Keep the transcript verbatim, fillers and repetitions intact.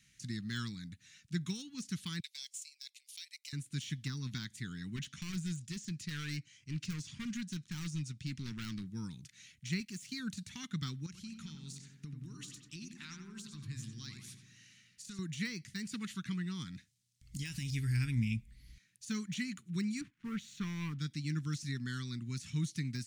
of Maryland. The goal was to find a vaccine that can fight against the Shigella bacteria, which causes dysentery and kills hundreds of thousands of people around the world. Jake is here to talk about what he calls the worst eight hours of his life. So, Jake, thanks so much for coming on. Yeah, thank you for having me. So, Jake, when you first saw that the University of Maryland was hosting this